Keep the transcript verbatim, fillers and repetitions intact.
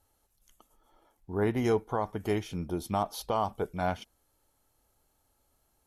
Radio propagation does not stop at national